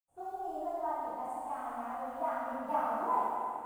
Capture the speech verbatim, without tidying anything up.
พรุ่งนี้เป็นวันหยุดราชการนะหรืออยากหยุดยาวด้วย